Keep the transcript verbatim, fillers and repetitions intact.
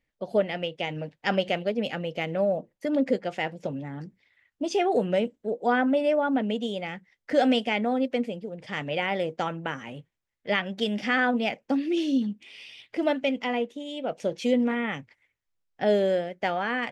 คนอเมริกันมันอเมริกันก็จะมีอเมริกาโน่ซึ่งมันคือกาแฟผสมน้ำไม่ใช่ว่าอุ่นไม่ว่าไม่ได้ว่ามันไม่ดีนะคืออเมริกาโน่นี่เป็นสิ่งที่อุ่นขาดไม่ได้เลยตอนบ่ายหลังกินข้าวเนี่ยต้องมีคือมันเป็นอะไรที่แบบสดชื่นมากเออแต่ว่า